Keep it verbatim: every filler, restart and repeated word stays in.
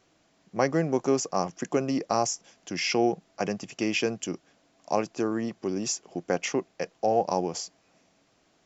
Migrant workers are frequently asked to show identification to auxiliary police who patrol at all hours